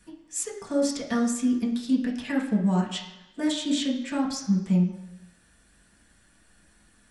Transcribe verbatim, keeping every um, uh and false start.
Sit close to Elsie and keep a careful watch, lest she should drop something.